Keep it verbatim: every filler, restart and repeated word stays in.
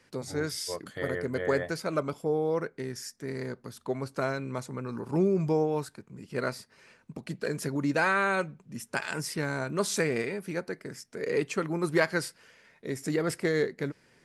Uf, Entonces, ok, para que me ok. cuentes a lo mejor, este, pues cómo están más o menos los rumbos, que me dijeras un poquito en seguridad, distancia, no sé, ¿eh? Fíjate que este, he hecho algunos viajes, este, ya ves que, que